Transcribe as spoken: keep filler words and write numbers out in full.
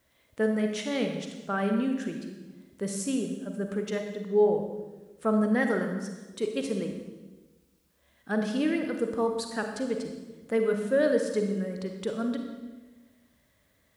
Then they changed, by a new treaty, the scene of the projected war, from the Netherlands to Italy. And hearing of the Pope's captivity, they were further stimulated to under